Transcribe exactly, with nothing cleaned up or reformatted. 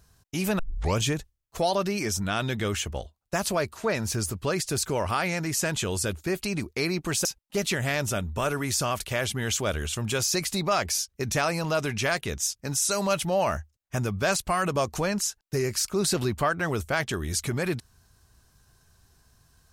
Even on a budget, quality is non-negotiable. That's why Quince is the place to score high-end essentials at fifty to eighty percent. Get your hands on buttery soft cashmere sweaters from just sixty bucks, Italian leather jackets, and so much more. And the best part about Quince, they exclusively partner with factories committed